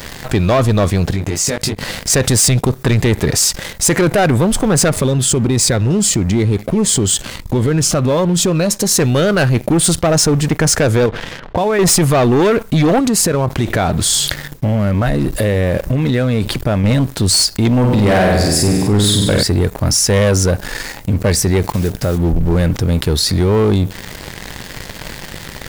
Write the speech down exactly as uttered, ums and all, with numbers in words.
nove nove um três sete sete cinco três três. Secretário, vamos começar falando sobre esse anúncio de recursos. O governo estadual anunciou nesta semana recursos para a saúde de Cascavel. Qual é esse valor e onde serão aplicados? Bom, é mais é, um milhão em equipamentos imobiliários. Esse recurso em parceria com a CESA, em parceria com o deputado Hugo Bueno também, que auxiliou, e